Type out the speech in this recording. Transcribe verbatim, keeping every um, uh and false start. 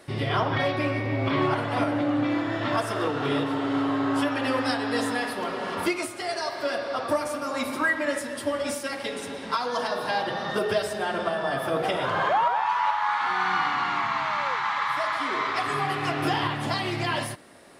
Down, maybe? I don't know. That's a little weird. Shouldn't be doing that in this next one. If you can stand up for approximately three minutes and twenty seconds, I will have had the best night of my life, okay? Thank you. Everyone in the back, how you guys